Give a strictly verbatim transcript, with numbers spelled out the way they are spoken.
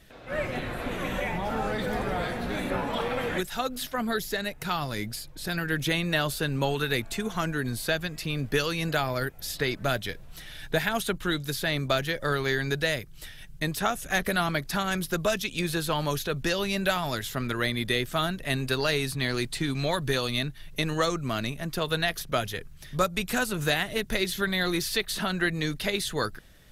With hugs from her Senate colleagues, Senator Jane Nelson molded a two hundred seventeen billion dollar state budget. The House approved the same budget earlier in the day. In tough economic times, the budget uses almost a billion dollars from the rainy day fund and delays nearly two more billion in road money until the next budget. But because of that, it pays for nearly six hundred new caseworkers.